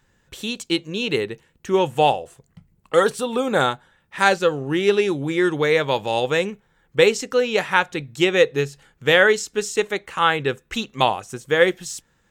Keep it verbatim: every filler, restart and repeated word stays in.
heat it needed to evolve. Ursaluna has a really weird way of evolving. Basically, you have to give it this very specific kind of peat moss, this very